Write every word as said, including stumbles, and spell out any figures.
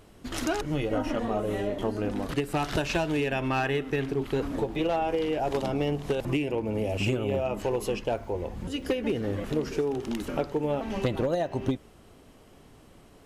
Nu era așa mare problemă. De fapt, așa nu era mare, pentru că copila are abonament din România și din ea folosește acolo. Zic că e bine, nu știu, acum... Pentru ăia cu